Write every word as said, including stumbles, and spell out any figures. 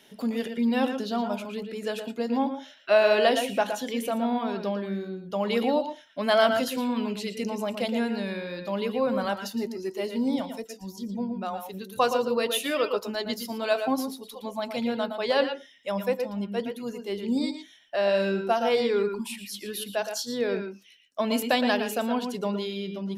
Conduire une heure, déjà, on va changer de paysage complètement. Euh, là, je suis partie récemment euh, dans le dans l'Hérault. On a l'impression, donc j'ai été dans un canyon euh, dans l'Hérault, on a l'impression d'être aux États-Unis. En fait, on se dit bon, bah on fait deux trois heures de voiture. Quand on habite au centre de la France, on se retrouve dans un canyon incroyable. Et en fait, on n'est pas du tout aux États-Unis. Euh, pareil, euh, quand je suis, je suis partie euh, en Espagne là récemment, j'étais dans des dans des